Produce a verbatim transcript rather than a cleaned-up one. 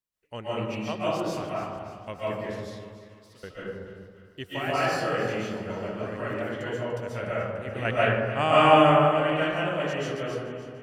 on each other's side of guilt. So if I saw a teacher that would break, I would talk to her, he'd be like, ah, I mean, that kind of relationship doesn't